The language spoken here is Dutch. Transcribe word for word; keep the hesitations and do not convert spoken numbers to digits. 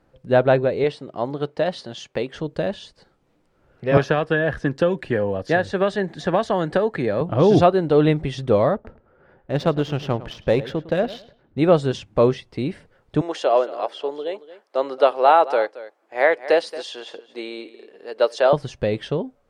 Daar blijkbaar eerst een andere test, een speekseltest. Ja. Maar ze hadden echt in Tokio. Had ze. Ja, ze was, in, ze was al in Tokio. Oh. Ze zat in het Olympische dorp. En ze had dus een, zo'n speekseltest. Die was dus positief. Toen moest ze al in afzondering. Dan de dag later hertesten ze die, datzelfde speeksel.